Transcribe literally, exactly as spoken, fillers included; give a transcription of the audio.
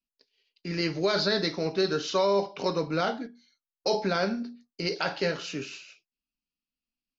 Il est voisin des comtés de Soor-Trøndelag, Oppland et Akershus.